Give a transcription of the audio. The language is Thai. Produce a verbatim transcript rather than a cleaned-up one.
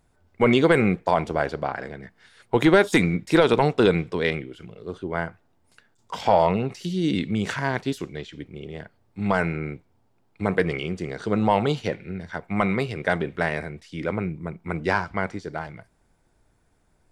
วันนี้ก็เป็นตอนสบายๆแล้วกันเนี่ยผมคิดว่าสิ่งที่เราจะต้องเตือนตัวเองอยู่เสมอก็คือว่าของที่มีค่าที่สุดในชีวิตนี้เนี่ยมันมันเป็นอย่างนี้จริงๆอ่ะคือมันมองไม่เห็นนะครับมันไม่เห็นการเปลี่ยนแปลงทันทีแล้วมันมันมันยากมากที่จะได้มา